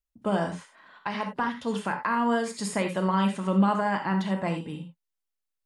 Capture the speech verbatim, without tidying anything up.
birth, I had battled for hours to save the life of a mother and her baby.